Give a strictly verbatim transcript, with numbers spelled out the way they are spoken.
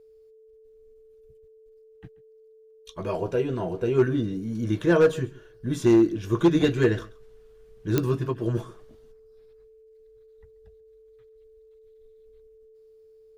Ah bah Rotaillot, non, Rotaillot, lui, il, il est clair là-dessus. Lui, c'est, je veux que des gars du L R. Les autres, votez pas pour moi.